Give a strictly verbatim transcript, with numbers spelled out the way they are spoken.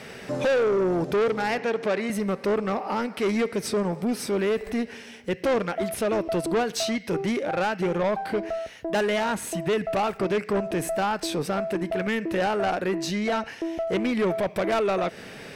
Oh, torna Ether Parisi, ma torno anche io che sono Bussoletti e torna il salotto sgualcito di Radio Rock dalle assi del palco del Contestaccio, Sante Di Clemente alla regia, Emilio Pappagallo alla